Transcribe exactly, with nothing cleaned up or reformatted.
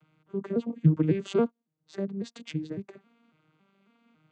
Who cares what you believe, sir? Said Mister Cheesacre.